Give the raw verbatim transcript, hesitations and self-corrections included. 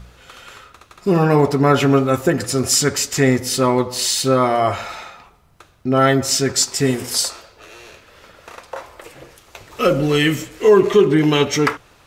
I don't know what the measurement, I think it's in sixteenths, so it's uh, nine sixteenths, I believe, or it could be metric.